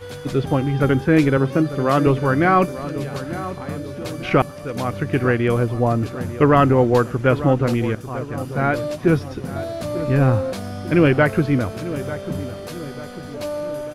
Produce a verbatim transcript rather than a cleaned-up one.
at this point, because I've been saying it ever since the Rondos were announced. I am still shocked that Monster Kid Radio has won the Rondo Award for Best Multimedia Podcast. That just, yeah. Anyway, back to his email.